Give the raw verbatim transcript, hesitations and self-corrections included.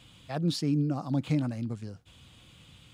er den scenen, når amerikanerne er involveret.